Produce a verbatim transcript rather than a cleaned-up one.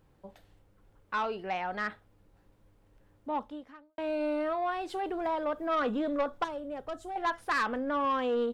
เอาอีกแล้วนะบอกกี่ครั้งแล้วให้ช่วยดูแลรถหน่อยยืมรถไปเนี่ยก็ช่วยรักษามันหน่อย